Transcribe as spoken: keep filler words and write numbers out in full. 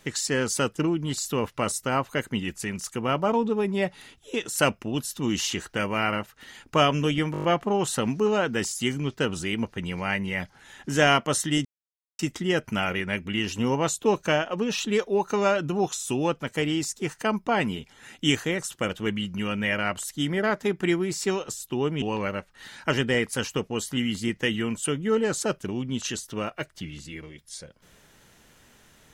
сотрудничество в поставках медицинского оборудования и сопутствующих товаров. По многим вопросам было достигнуто взаимопонимание. За последние лет на рынок Ближнего Востока вышли около двухсот корейских компаний. Их экспорт в Объединенные Арабские Эмираты превысил сто миллионов долларов. Ожидается, что после визита Юн Сок-гёля сотрудничество активизируется.